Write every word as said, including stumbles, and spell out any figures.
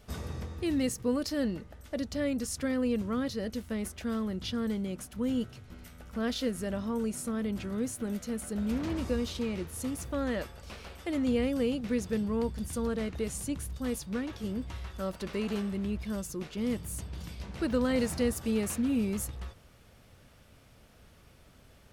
In this bulletin, a detained Australian writer to face trial in China next week. Clashes at a holy site in Jerusalem tests a newly negotiated ceasefire. And in the A-League, Brisbane Roar consolidate their sixth place ranking after beating the Newcastle Jets. With the latest S B S News,